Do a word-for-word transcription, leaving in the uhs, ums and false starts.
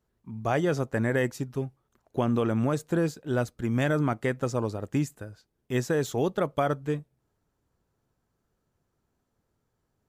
vayas a tener éxito cuando le muestres las primeras maquetas a los artistas. Esa es otra parte